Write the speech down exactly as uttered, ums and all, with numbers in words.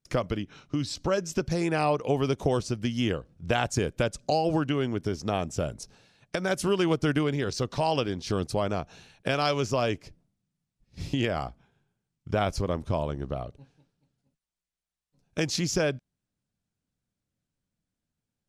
company who spreads the pain out over the course of the year. That's it. That's all we're doing with this nonsense. And that's really what they're doing here. So call it insurance. Why not? And I was like, yeah, that's what I'm calling about. And she said,